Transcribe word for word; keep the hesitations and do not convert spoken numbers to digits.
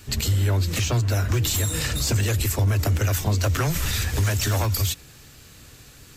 qui ont des chances d'aboutir. Ça veut dire qu'il faut remettre un peu la France d'aplomb, remettre l'Europe aussi.